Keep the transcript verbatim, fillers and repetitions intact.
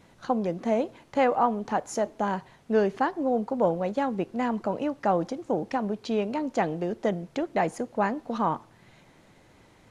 Không những thế, theo ông Thatchetta, người phát ngôn của Bộ Ngoại giao Việt Nam còn yêu cầu chính phủ Campuchia ngăn chặn biểu tình trước đại sứ quán của họ.